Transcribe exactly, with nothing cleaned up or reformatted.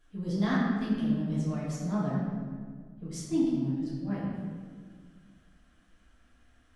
He was not thinking of his wife's mother. He was thinking of his wife.